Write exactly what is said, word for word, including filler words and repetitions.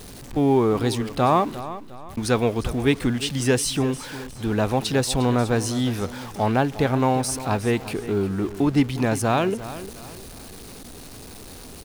Au résultat, nous avons retrouvé que l'utilisation de la ventilation non invasive en alternance avec euh, le haut débit nasal